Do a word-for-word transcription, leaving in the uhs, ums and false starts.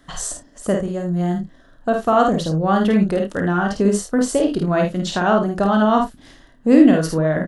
"Yes," said the young man. "A father's a wandering good-for-naught who has forsaken wife and child and gone off who knows where.